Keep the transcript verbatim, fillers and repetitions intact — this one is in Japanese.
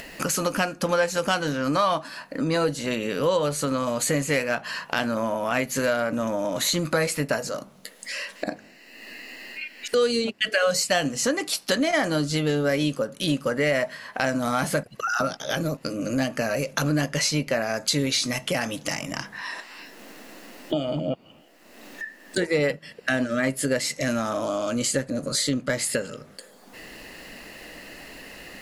その友達の彼女の名字をその先生があのあいつがあの心配してたぞって。そういう言い方をしたんですよね、きっとね。あの自分はいい子、いい子で、あの朝ああのなんか危なっかしいから注意しなきゃみたいな。うん、それであのあいつがしあの西崎のこと心配してたぞって。